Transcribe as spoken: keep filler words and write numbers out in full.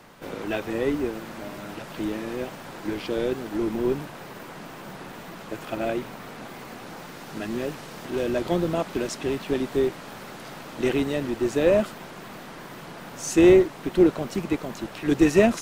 euh, la veille, euh, la prière, le jeûne, l'aumône, le travail manuel. La, la grande marque de la spiritualité lérinienne du désert, c'est plutôt le cantique des cantiques. Le désert,